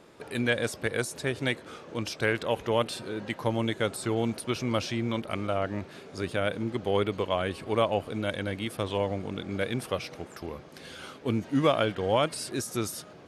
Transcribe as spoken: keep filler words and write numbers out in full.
in der S P S-Technik und stellt auch dort die Kommunikation zwischen Maschinen und Anlagen sicher im Gebäudebereich oder auch in der Energieversorgung und in der Infrastruktur. Und überall dort ist es